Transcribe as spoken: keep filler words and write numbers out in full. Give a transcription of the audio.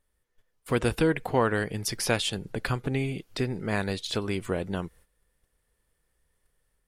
For the third quarter in succession, the company didn't manage to leave red numbers.